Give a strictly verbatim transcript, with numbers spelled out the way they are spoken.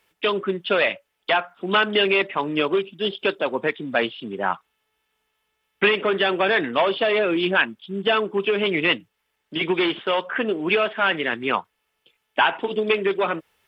국경 근처에 약 구만 명의 병력을 주둔시켰다고 밝힌 바 있습니다. 블링컨 장관은 러시아에 의한 긴장 고조 행위는 미국에 있어 큰 우려 사안이라며 나토 동맹들과 함께